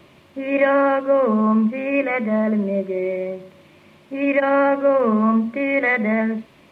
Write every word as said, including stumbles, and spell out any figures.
Iragom till Edelmegeg, Iragom till Edel